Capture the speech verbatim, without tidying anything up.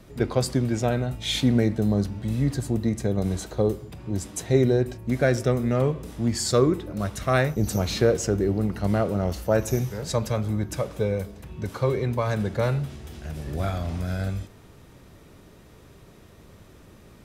The costume designer, she made the most beautiful detail on this coat. It was tailored. You guys don't know, we sewed my tie into my shirt so that it wouldn't come out when I was fighting. Yeah. Sometimes we would tuck the, the coat in behind the gun, and wow, man.